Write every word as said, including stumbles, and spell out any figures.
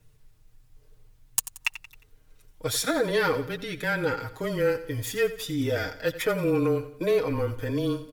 Ɔsrani a obedi Ghana akonya mfie pii a atwa mu no ne ɔmampani